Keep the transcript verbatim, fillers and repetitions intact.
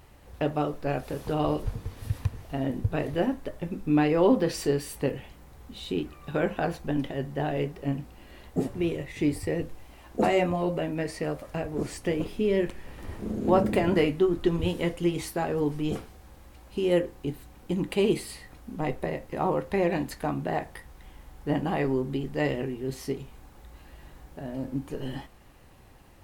about that at all. And by that time, my oldest sister, she, her husband had died, and Mia, she said, I am all by myself, I will stay here. What can they do to me? At least I will be here if, in case my pa- our parents come back, then I will be there, you see. And uh,